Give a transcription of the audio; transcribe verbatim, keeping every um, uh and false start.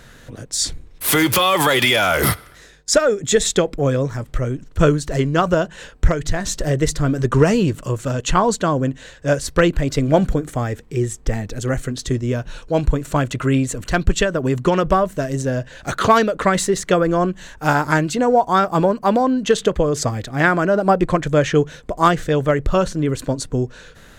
Let's. Fubar Radio. So, Just Stop Oil have proposed another protest, uh, this time at the grave of uh, Charles Darwin, uh, spray painting one point five is dead, as a reference to the uh, one point five degrees of temperature that we've gone above. That is a, a climate crisis going on. Uh, and you know what? I, I'm on I'm on Just Stop Oil's side. I am. I know that might be controversial, but I feel very personally responsible